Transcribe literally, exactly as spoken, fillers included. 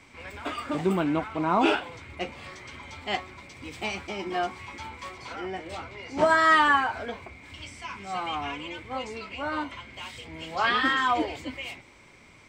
Ito manok pa na? No. Wow! Wow! Wow!